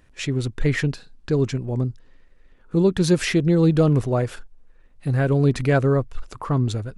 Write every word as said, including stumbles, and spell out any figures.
She was a patient, diligent woman, who looked as if she had nearly done with life, and had only to gather up the crumbs of it.